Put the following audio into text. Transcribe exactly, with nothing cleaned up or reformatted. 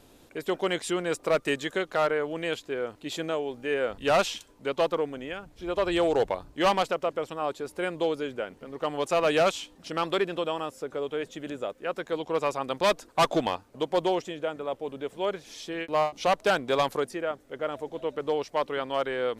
Este o conexiune strategică care unește Chișinăul de Iași, de toată România și de toată Europa. Eu am așteptat personal acest tren douăzeci de ani, pentru că am învățat la Iași și mi-am dorit întotdeauna să călătoresc civilizat. Iată că lucrul ăsta s-a întâmplat acum, după douăzeci și cinci de ani de la Podul de Flori și la șapte ani de la înfrățirea pe care am făcut-o pe douăzeci și patru ianuarie